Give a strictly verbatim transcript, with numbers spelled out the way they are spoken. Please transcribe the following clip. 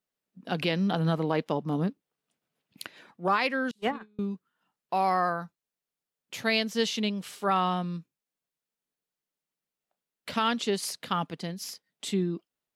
again, another light bulb moment. Riders yeah. who are transitioning from conscious competence to